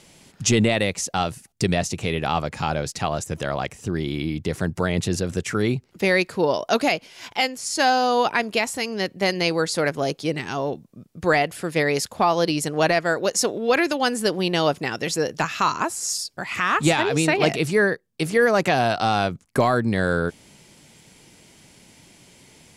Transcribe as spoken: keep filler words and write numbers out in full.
genetics of domesticated avocados tell us that there are like three different branches of the tree. Very cool. Okay. And so I'm guessing that then they were sort of like, you know, bred for various qualities and whatever. What, so what are the ones that we know of now? There's the, the Haas or Haas? Yeah. I mean, like it? if you're if you're like a, a gardener,